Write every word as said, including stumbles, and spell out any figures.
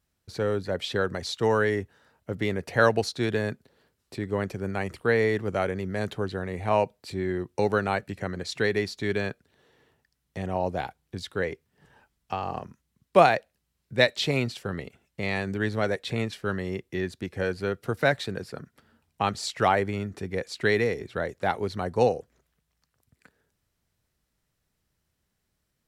episodes, I've shared my story of being a terrible student to going to the ninth grade without any mentors or any help to overnight becoming a straight A student, and all that is great. Um, but that changed for me. And the reason why that changed for me is because of perfectionism. I'm striving to get straight A's, right? That was my goal.